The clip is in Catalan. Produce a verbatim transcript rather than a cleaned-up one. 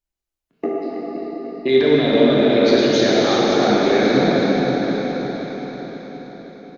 Era una dona de classe social alta anglesa?